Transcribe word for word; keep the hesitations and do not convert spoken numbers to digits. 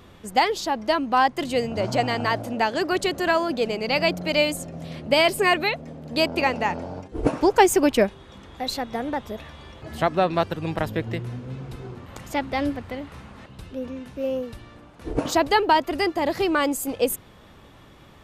Bizden Şabdan Batır jönүндө жана атындагы көчө тууралуу кененирээк айтып беребиз. Даярсыңарбы? Кеттик анда. Бул кайсы көчө? Шабдан Батыр. Шабдан Батырдын проспекти. Шабдан Батыр. Билбейм. Шабдан Батырдын тарыхый маанисин эс